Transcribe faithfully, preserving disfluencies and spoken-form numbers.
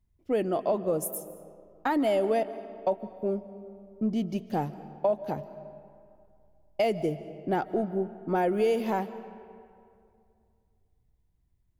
April na Ọgọst, a na-enwe ọkụkụ ndị dịka ọka, ede na ụgụ ma rie ha